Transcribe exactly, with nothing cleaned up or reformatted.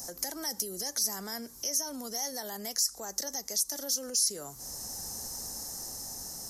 L'alternatiu d'examen és el model de l'annex quatre d'aquesta resolució.